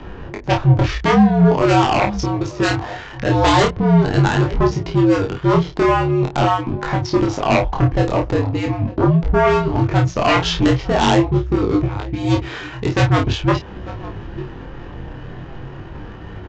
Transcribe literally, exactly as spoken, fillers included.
Sachen bestimmen oder auch so ein bisschen leiten in eine positive Richtung, ähm, kannst du das auch komplett auf dein Leben umpolen und kannst du auch schlechte Ereignisse irgendwie, ich sag mal, beschwächen.